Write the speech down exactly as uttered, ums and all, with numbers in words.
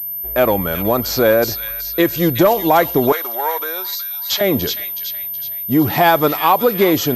Edelman once said, "If you don't like the way the world is, change it. You have an obligation